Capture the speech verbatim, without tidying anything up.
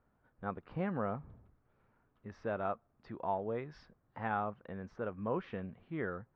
Now the camera is set up to always have, and instead of motion here,